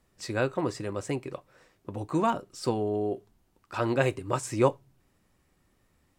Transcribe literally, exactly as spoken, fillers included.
違うかもしれませんけど、僕はそう考えてますよ。